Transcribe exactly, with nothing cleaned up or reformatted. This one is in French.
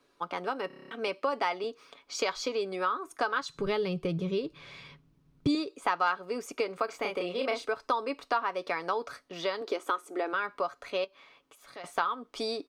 Mon Canva ne me permet pas d'aller chercher les nuances. Comment je pourrais l'intégrer? Puis, ça va arriver aussi qu'une fois que c'est intégré, ben, je peux retomber plus tard avec un autre jeune qui a sensiblement un portrait qui se ressemble. Puis,